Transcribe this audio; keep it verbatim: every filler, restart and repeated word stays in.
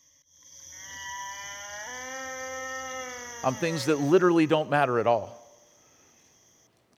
on things that literally don't matter at all.